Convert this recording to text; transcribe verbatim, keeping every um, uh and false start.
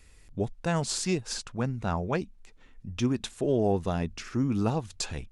What thou seest when thou wake, do it for thy true love take.